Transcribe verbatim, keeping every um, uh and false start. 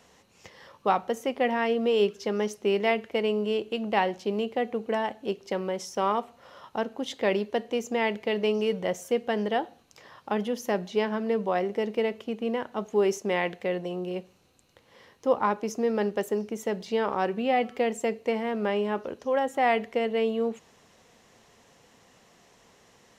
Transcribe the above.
वापस से कढ़ाई में एक चम्मच तेल ऐड करेंगे, एक दालचीनी का टुकड़ा, एक चम्मच सौंफ और कुछ कड़ी पत्ते इसमें ऐड कर देंगे, दस से पंद्रह। और जो सब्जियां हमने बॉईल करके रखी थी ना, अब वो इसमें ऐड कर देंगे। तो आप इसमें मनपसंद की सब्जियां और भी ऐड कर सकते हैं। मैं यहाँ पर थोड़ा सा ऐड कर रही हूँ।